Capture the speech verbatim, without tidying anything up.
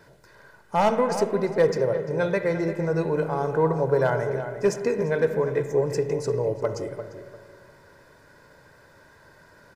Android security patch level. നിങ്ങളുടെ കയ്യിലിരിക്കുന്നത് ഒരു Android mobile ആണെങ്കിൽ ജസ്റ്റ് നിങ്ങളുടെ ഫോണിന്റെ ഫോൺ സെറ്റിംഗ്സ് ഒന്ന് ഓപ്പൺ ചെയ്യുക.